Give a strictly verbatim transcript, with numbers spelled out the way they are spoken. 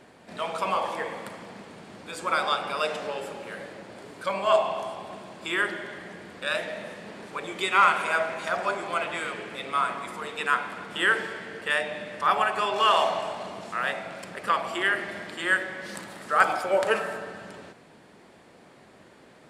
Don't come up here. This is what I like. I like to roll from here. Come low. Here, okay? When you get on, have, have what you want to do in mind before you get on. Here, okay? If I want to go low, all right, I come here, here, driving forward.